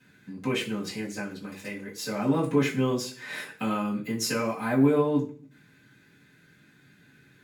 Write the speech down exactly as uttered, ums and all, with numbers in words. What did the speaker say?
Bushmills, hands down, is my favorite. So I love Bushmills. Um, and so I will